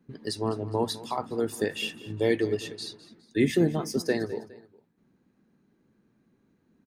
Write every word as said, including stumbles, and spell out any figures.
is one of the most popular fish and very delicious, but usually not sustainable.